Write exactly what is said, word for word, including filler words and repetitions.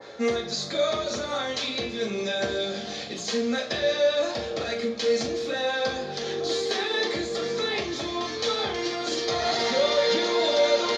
Like the scars aren't even there. It's in the air, like a blazing flare.